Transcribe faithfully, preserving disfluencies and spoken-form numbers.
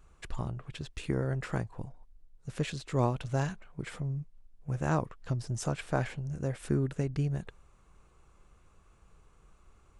pond which is pure and tranquil. The fishes draw to that which from without comes in such fashion that their food they deem it.